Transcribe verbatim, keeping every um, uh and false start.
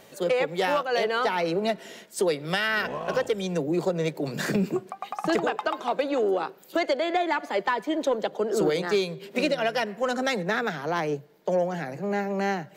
ส่วนผมยาวเอฟใจพวกนี้สวยมากแล้วก็จะมีหนูอยู่คนนึงในกลุ่มนั้นซึ่งแบบต้องขอไปอยู่อ่ะเพื่อจะได้ได้รับสายตาชื่นชมจากคนอื่นสวยจริงพี่คิดถึงเอาแล้วกันพวกนั้นเขานั่งอยู่หน้ามหาลัยตรงโรงอาหารข้างหน้าข้างหน้า